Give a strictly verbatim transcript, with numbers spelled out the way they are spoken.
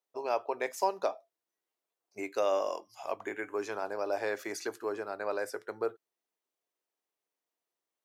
दूंगा आपको नेक्सॉन का एक अपडेटेड वर्जन आने वाला है, फेसलिफ्ट वर्जन आने वाला है सितंबर